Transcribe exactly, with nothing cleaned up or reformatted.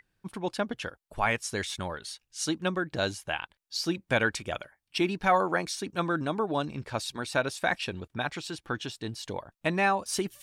comfortable temperature, quiets their snores. Sleep Number does that. Sleep better together. J D Power ranks Sleep Number number one in customer satisfaction with mattresses purchased in-store. And now, save